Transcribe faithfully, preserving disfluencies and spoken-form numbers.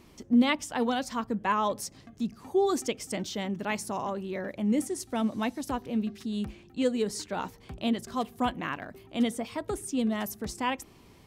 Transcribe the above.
Next, I want to talk about the coolest extension that I saw all year, and this is from Microsoft M V P Elio Struff, and it's called Front Matter, and it's a headless C M S for static